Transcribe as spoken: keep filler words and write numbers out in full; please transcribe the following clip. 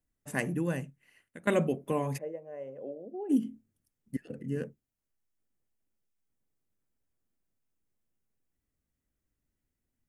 ใส่ด้วยแล้วก็ระบบกรองใช้ยังไงโอ้ยเยอะเยอะ